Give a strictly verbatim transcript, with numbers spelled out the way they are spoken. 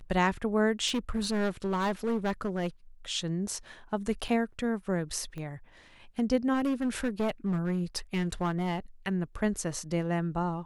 but afterward she preserved lively recollections of the character of Robespierre, and did not even forget Marie Antoinette and the Princess de Lamballe.